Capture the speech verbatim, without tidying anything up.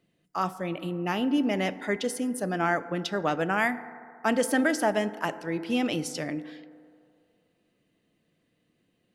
offering a ninety minute purchasing seminar winter webinar on December seventh at three p m Eastern.